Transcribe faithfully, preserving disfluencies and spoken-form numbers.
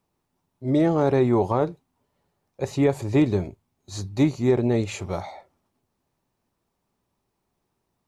Mi ara yuɣal, ad t-yaf d ilem, zeddig yerna yecbeḥ.